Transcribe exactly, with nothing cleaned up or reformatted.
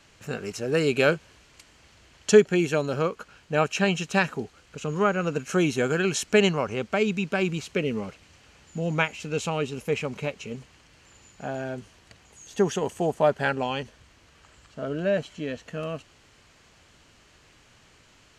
Definitely. So there you go. Two peas on the hook. Now I've changed the tackle because I'm right under the trees here. I've got a little spinning rod here. Baby, baby spinning rod. More matched to the size of the fish I'm catching. Um, still sort of four or five pound line. So let's just cast.